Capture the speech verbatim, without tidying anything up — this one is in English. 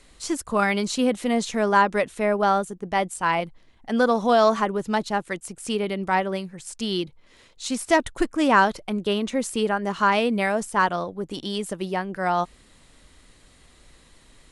Missus Corn, and she had finished her elaborate farewells at the bedside, and little Hoyle had with much effort succeeded in bridling her steed. She stepped quickly out and gained her seat on the high, narrow saddle with the ease of a young girl.